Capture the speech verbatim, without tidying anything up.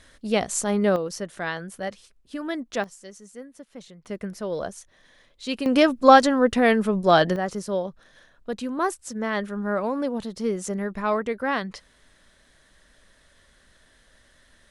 Yes, I know, said Franz, that hu- human justice is insufficient to console us. She can give blood in return for blood, that is all. But you must demand from her only what it is in her power to grant.